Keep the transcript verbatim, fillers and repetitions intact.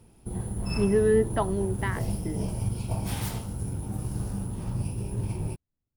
你是不是动物大师？